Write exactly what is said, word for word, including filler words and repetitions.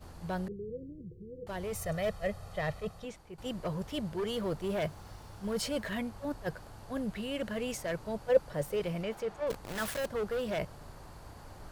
बंगलुरु में भीड़ वाले समय पर ट्रैफिक की स्थिति बहुत ही बुरी होती है। मुझे घंटों तक उन भीड़ भरी सड़कों पर फंसे रहने से तो नफरत हो गई है।